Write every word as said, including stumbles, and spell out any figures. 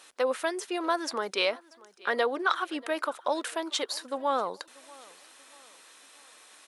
They were friends of your mother's, my dear, and I would not have you break off old friendships for the world.